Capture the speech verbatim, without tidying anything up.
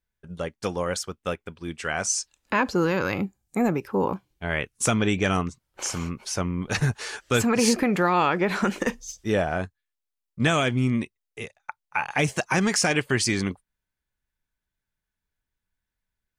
like Dolores with like the blue dress. Absolutely. I think that'd be cool. All right. Somebody get on some, some, somebody who can draw, get on this. Yeah. No, I mean, I, I th- I'm excited for season